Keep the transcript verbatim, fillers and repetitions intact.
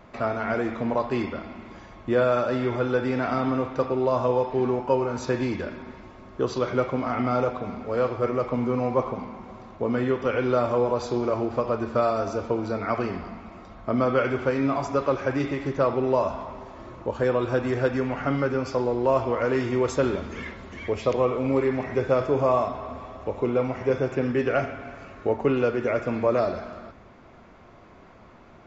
كان عليكم رقيبا. يا أيها الذين آمنوا اتقوا الله وقولوا قولا سديدا يصلح لكم أعمالكم ويغفر لكم ذنوبكم ومن يطع الله ورسوله فقد فاز فوزا عظيما. أما بعد، فإن أصدق الحديث كتاب الله، وخير الهدي هدي محمد صلى الله عليه وسلم، وشر الأمور محدثاتها، وكل محدثة بدعة، وكل بدعة ضلالة.